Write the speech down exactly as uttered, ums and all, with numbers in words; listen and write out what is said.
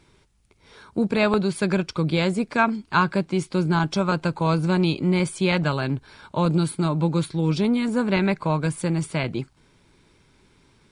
U prevodu sa grčkog jezika akatist označava takozvani nesjedalen, odnosno bogosluženje za vreme koga se ne sedi.